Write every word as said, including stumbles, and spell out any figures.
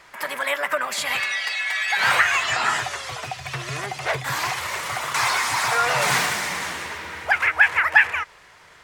di volerla conoscere.